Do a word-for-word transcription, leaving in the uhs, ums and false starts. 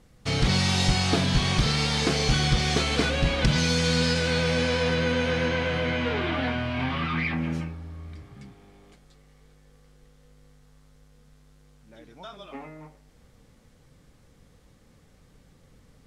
Quitándolo.